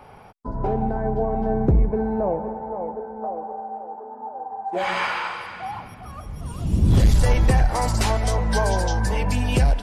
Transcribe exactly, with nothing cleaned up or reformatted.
When I wanna leave alone. Yeah. They say that I'm on the road. Maybe I